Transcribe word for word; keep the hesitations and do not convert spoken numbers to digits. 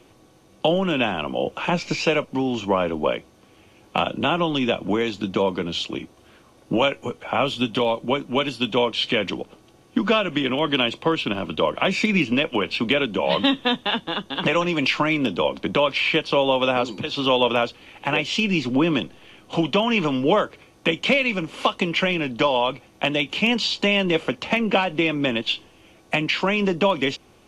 own an animal has to set up rules right away. Uh, not only that, where's the dog going to sleep? What, how's the dog, what, what is the dog's schedule? You got to be an organized person to have a dog. I see these nitwits who get a dog. They don't even train the dog. The dog shits all over the house, pisses all over the house. And I see these women who don't even work. They can't even fucking train a dog, and they can't stand there for ten goddamn minutes and train the dog. They